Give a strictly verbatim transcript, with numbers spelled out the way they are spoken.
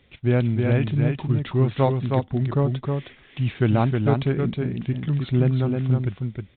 werden seltene Kultursorten gebunkert, die für Landwirte in Entwicklungsländern von